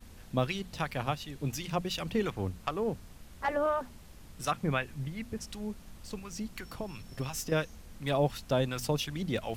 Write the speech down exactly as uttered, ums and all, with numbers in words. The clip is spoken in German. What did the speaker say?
Marie Takahashi und sie habe ich am Telefon. Hallo. Hallo. Sag mir mal, wie bist du zur Musik gekommen? Du hast ja mir auch deine Social Media auf